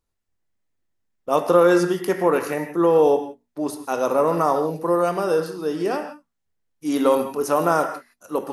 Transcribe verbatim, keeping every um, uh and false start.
La otra vez vi que, por ejemplo, pues agarraron a un programa de esos de I A y lo empezaron a, lo